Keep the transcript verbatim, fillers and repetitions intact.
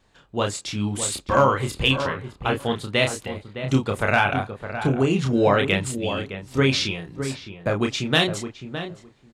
was to spur his patron, Alfonso d'Este, Duke of Ferrara, to wage war against the Thracians, by which he meant